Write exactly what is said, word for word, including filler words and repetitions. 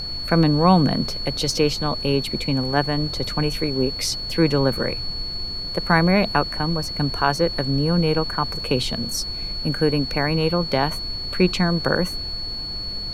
from enrollment at gestational age between eleven to twenty-three weeks through delivery. The primary outcome was a composite of neonatal complications, including perinatal death, preterm birth,